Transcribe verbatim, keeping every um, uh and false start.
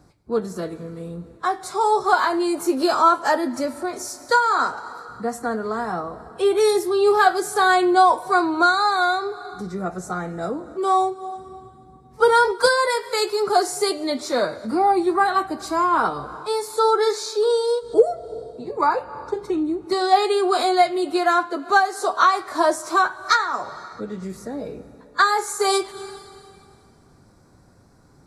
What does that even mean? I told her I needed to get off at a different stop. That's not allowed. It is when you have a signed note from Mom. Did you have a signed note? No. But I'm good at faking her signature. Girl, you write like a child. And so does she. Ooh, you right. Continue. The lady wouldn't let me get off the bus, so I cussed her out. What did you say? I said...